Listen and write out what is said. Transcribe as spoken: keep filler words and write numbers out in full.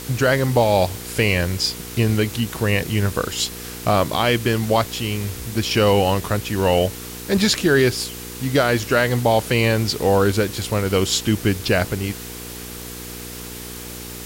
Dragon Ball fans in the Geek Rant universe. Um, I've been watching the show on Crunchyroll and just curious, you guys Dragon Ball fans, or is that just one of those stupid Japanese